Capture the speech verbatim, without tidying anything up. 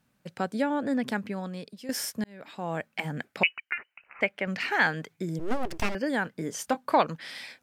på att jag, Nina Campioni, just nu har en second hand i Modgallerian i Stockholm.